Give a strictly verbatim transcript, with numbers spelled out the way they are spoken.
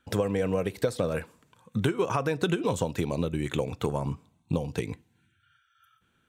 Det var mer än några riktiga sådana där. Du, hade inte du någon sån timma när du gick långt och vann någonting?